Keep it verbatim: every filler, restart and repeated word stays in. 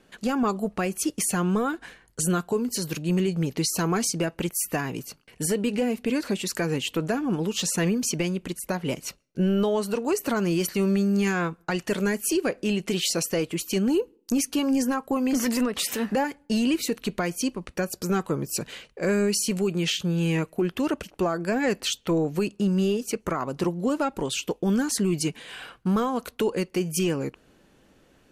Я могу пойти и сама знакомиться с другими людьми, то есть сама себя представить. Забегая вперед, хочу сказать, что дамам лучше самим себя не представлять. Но, с другой стороны, если у меня альтернатива или три часа стоять у стены, ни с кем не знакомясь. В одиночестве. Да, или все-таки пойти и попытаться познакомиться. Сегодняшняя культура предполагает, что вы имеете право. Другой вопрос, что у нас люди, мало кто это делает.